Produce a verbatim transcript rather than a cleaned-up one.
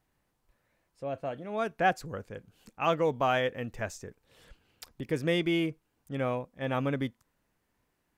So I thought, you know what? That's worth it. I'll go buy it and test it. Because maybe, you know, and I'm going to be